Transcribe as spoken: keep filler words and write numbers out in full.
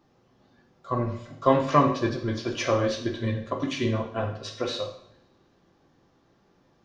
Conf- confronted with the choice between cappuccino and espresso.